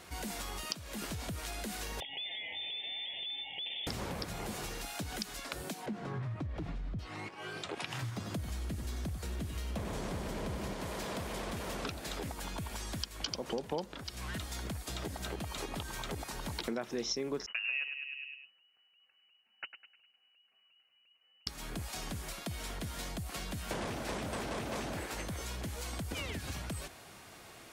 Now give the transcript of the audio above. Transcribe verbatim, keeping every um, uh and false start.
Hop hop hop. Da flash singur.